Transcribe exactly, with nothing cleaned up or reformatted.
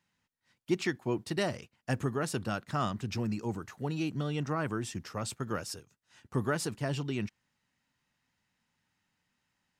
Get your quote today at Progressive dot com to join the over twenty-eight million drivers who trust Progressive. Progressive Casualty Insurance.